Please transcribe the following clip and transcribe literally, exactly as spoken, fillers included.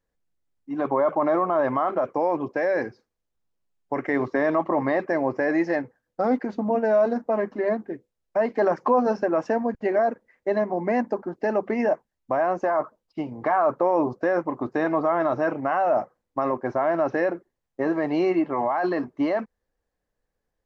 Y les voy a poner una demanda a todos ustedes, porque ustedes no prometen, ustedes dicen, ay, que somos leales para el cliente, ay, que las cosas se las hacemos llegar en el momento que usted lo pida. Váyanse a chingada todos ustedes, porque ustedes no saben hacer nada, más lo que saben hacer es venir y robarle el tiempo